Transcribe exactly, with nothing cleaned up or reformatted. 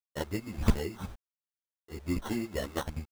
en deux mille seize, et d'été dernier.